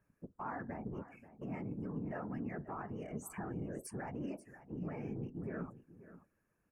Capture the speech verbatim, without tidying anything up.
are ready, and you'll know when your body is telling you it's ready when you're